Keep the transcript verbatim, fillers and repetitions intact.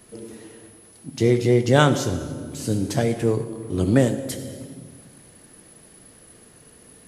J J Johnson, it's entitled Lament.